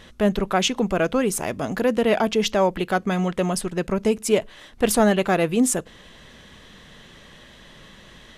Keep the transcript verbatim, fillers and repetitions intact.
Pentru ca și cumpărătorii să aibă încredere, aceștia au aplicat mai multe măsuri de protecție. Persoanele care vin să